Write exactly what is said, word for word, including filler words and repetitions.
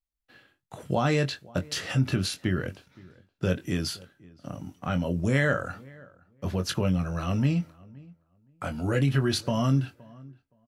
quiet, attentive spirit that is, um, I'm aware of what's going on around me. I'm ready to respond,